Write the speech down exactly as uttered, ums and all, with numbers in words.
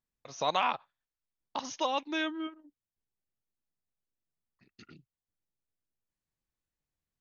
Sana asla anlayamıyorum.